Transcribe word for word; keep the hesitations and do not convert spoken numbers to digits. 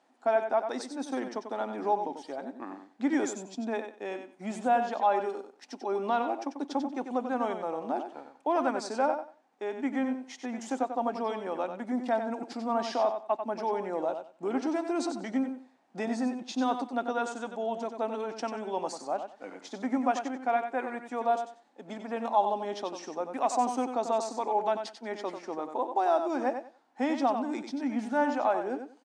karakter, hatta ismini de söyleyeyim, çok da önemli, Roblox yani. Hı. Giriyorsun, içinde e, yüzlerce ayrı küçük oyunlar var. Çok da çabuk yapılabilen oyunlar onlar. Orada mesela e, bir gün işte yüksek atlamacı oynuyorlar. Bir gün kendini uçurumdan aşağı at, atmaca oynuyorlar. Böyle çok enteresan. Bir gün denizin içine atıp ne kadar süre boğulacaklarını ölçen uygulaması var. Evet. İşte bir gün başka bir karakter üretiyorlar. Birbirlerini avlamaya çalışıyorlar. Bir asansör kazası var, oradan çıkmaya çalışıyorlar falan. Bayağı böyle heyecanlı ve içinde yüzlerce ayrı